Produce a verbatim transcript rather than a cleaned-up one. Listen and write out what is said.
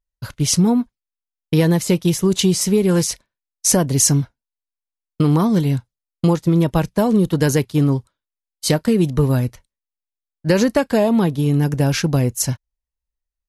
письмом, я на всякий случай сверилась с адресом. Ну, мало ли, может, меня портал не туда закинул. Всякое ведь бывает. Даже такая магия иногда ошибается.